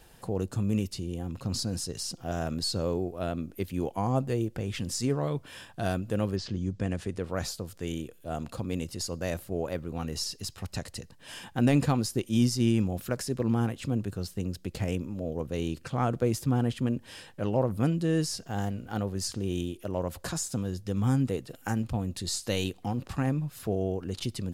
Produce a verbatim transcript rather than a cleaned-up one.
call it community um, consensus. Um, so um, if you are the patient zero, um, then obviously you benefit the rest of the um, community. So therefore, everyone is is protected. And then comes the easy, more flexible management, because things became more of a cloud-based management. A lot of vendors and, and obviously a lot of customers demanded endpoint to stay on-prem for legitimate